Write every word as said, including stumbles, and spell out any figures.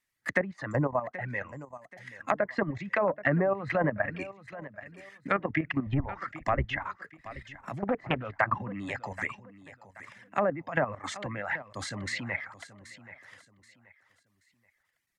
který se jmenoval Emil. A tak se mu říkalo Emil z Lennebergy. Byl to pěkný divoch a paličák. A vůbec nebyl tak hodný jako vy. Ale vypadal roztomile, to se musí nechat.